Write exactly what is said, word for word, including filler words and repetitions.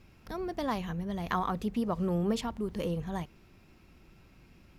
ก็ไม่เป็นไรค่ะไม่เป็นไรเอาเอาที่พี่บอกหนูไม่ชอบดูตัวเองเท่าไหร่